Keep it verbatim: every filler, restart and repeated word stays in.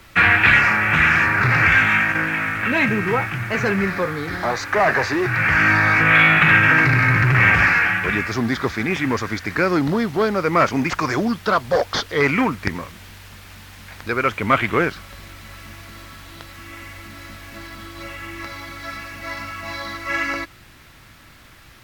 No hay duda, es el mil por mil. Esclar que sí. Oye, este es un disco finísimo, sofisticado y muy bueno además. Un disco de Ultra Vox, el último. Ya verás qué mágico es.